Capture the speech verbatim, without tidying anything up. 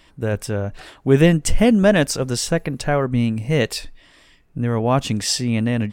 that uh, within ten minutes of the second tower being hit, and they were watching C N N,